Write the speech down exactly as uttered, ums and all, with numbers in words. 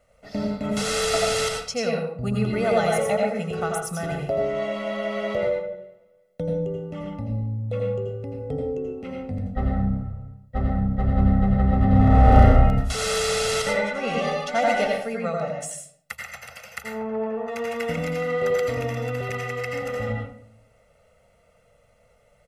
Two, when you realize everything costs money. Three, try to get free Robux.